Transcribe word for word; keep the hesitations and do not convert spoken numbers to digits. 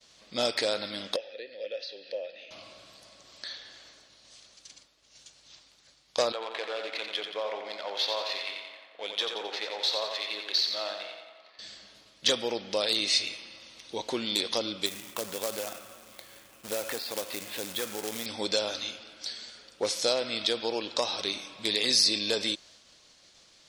ما كان من قهر ولا سلطان. قال وكذلك الجبار من أوصافه، والجبر في أوصافه قسمان: جبر الضعيف وكل قلب قد غدا ذا كسرة فالجبر منه داني، والثاني جبر القهر بالعز الذي